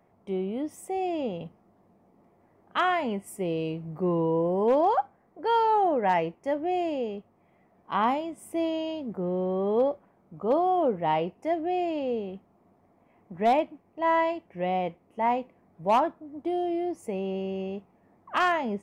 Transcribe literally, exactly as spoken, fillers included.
do you say? I say go, go right away. I say go, go right away. Red light, red light, what do you say? I